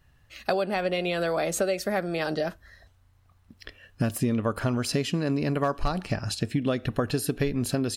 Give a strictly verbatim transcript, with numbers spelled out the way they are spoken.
I wouldn't have it any other way. So thanks for having me on, Jeff. That's the end of our conversation and the end of our podcast. If you'd like to participate and send us